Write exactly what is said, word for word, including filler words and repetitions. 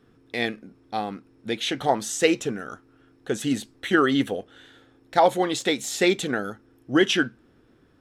and um, they should call him Sataner, because he's pure evil. California State Sataner Richard